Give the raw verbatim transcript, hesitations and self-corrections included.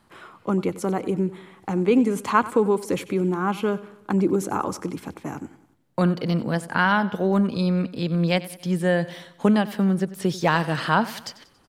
Und jetzt soll er eben ähm, wegen dieses Tatvorwurfs der Spionage an die U S A ausgeliefert werden. Und in den U S A drohen ihm eben jetzt diese hundertfünfundsiebzig Jahre Haft.